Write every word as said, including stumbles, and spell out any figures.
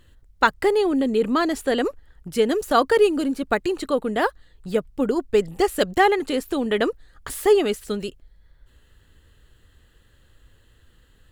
పక్కనే ఉన్న నిర్మాణ స్థలం జనం సౌకర్యం గురించి పట్టించుకోకుండా ఎప్పుడూ పెద్ద శబ్దాలను చేస్తూ ఉండడం అసహ్యమేస్తుంది.